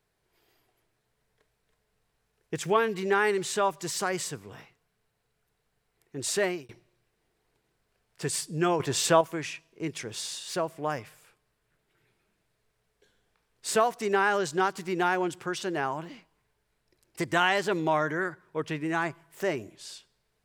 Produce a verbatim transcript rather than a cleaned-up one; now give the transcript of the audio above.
It's one denying himself decisively and saying to no to selfish interests, self-life. Self-denial is not to deny one's personality, to die as a martyr, or to deny things.